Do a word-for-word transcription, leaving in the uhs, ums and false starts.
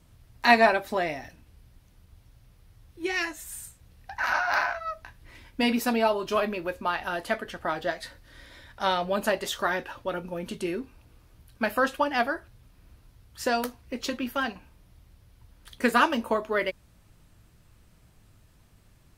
I got a plan. Yes. Ah. Maybe some of y'all will join me with my uh, temperature project uh, once I describe what I'm going to do. My first one ever. So it should be fun. Because I'm incorporating